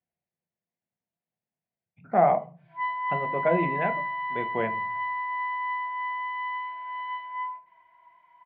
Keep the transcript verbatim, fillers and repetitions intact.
Ah, cuando toca adivinar, le cuento.